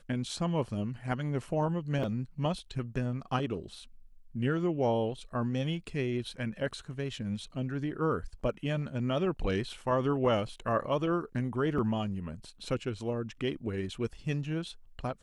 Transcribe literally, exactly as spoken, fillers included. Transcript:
and some of them, having the form of men, must have been idols. Near the walls are many caves and excavations under the earth, but in another place farther west are other and greater monuments, such as large gateways with hinges, platforms,